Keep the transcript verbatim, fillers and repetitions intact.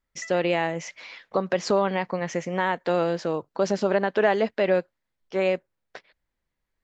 historias con personas, con asesinatos o cosas sobrenaturales, pero que